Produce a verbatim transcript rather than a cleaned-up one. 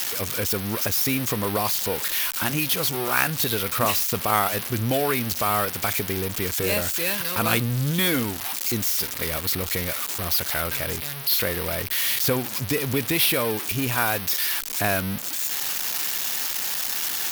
of it's a, a scene from a Ross book, and he just ranted it across the bar. It was Maureen's bar at the back of the Olympia Theatre. Yes, yeah, no and way. I knew instantly I was looking at Ross O'Carroll Kelly straight away. So th- with this show, he had. Um,